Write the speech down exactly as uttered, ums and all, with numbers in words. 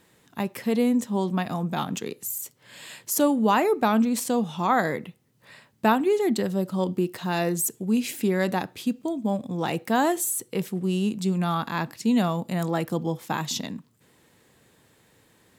I couldn't hold my own boundaries. So why are boundaries so hard? Boundaries are difficult because we fear that people won't like us if we do not act, you know, in a likable fashion.